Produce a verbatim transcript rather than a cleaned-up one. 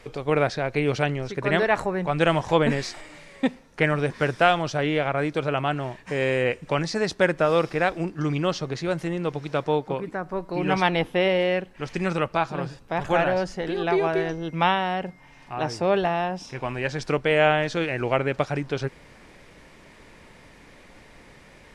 ¿Te acuerdas aquellos años sí, que cuando, teníamos, era joven. cuando éramos jóvenes? Que nos despertábamos ahí agarraditos de la mano, eh, con ese despertador que era un luminoso, que se iba encendiendo poquito a poco. Poquito a poco, un los, amanecer. Los trinos de los pájaros. Los pájaros, el pío, agua pío, pío. del mar, Ay, las olas. Que cuando ya se estropea eso, en lugar de pajaritos...